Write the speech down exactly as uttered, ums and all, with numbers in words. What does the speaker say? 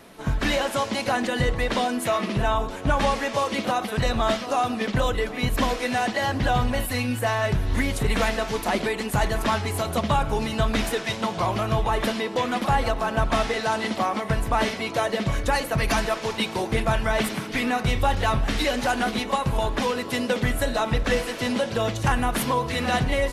Blaze up the ganja, let me burn some now. No worry about the cops, so them a come. We blow the weed, smoking at them lung, me sing side. Reach for the grinder, put high grade inside a small piece of tobacco. Me no mix it with no brown or no white. And me burn a fire pan a Babylon in farmer and spy. Because them try to make ganja, put the coke in van rice. We no give a damn, the ganja no give a fuck. Roll it in the Rizla, me place it in the Dutch. And I'm smoking that nation.